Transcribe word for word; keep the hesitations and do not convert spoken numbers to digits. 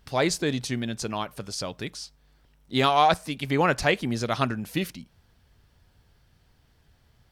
plays thirty-two minutes a night for the Celtics. Yeah, I think if you want to take him, he's at one hundred fifty.